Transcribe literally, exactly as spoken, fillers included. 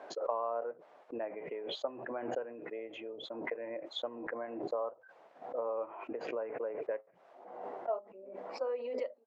are negative. Some comments are encourage you, some some comments are uh, dislike like that. Okay, so you ju-